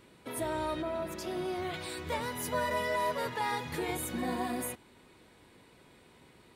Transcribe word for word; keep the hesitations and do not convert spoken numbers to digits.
It's almost here. That's what I love about Christmas.